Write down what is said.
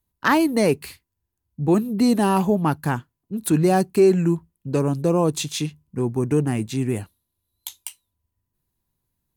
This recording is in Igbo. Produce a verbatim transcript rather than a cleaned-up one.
I N E C bụ ndị na-ahụ maka ntụliaka elu ndọrọndọrọ ọchịchị n'obodo Naịjirịa.